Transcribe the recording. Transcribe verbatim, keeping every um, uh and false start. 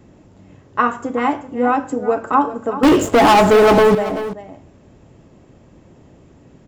After that, you are to work out with the weights that are available there.